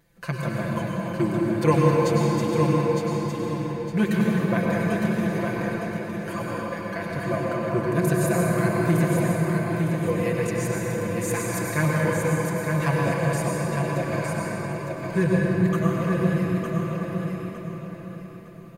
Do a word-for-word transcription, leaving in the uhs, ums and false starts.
คำจำกัดของคือตรงจริงจริงตรงจริงจริงด้วยคำอธิบายการด้วยคำอธิบายเขาแบบการทดลองกับกลุ่มนักศึกษาที่จะสามารถที่จะโดยให้นักศึกษาในสามสิบเก้าคนสามสิบเก้าทำแบบทดสอบทำแบบทดสอบเพื่อวิเคราะห์เรื่อง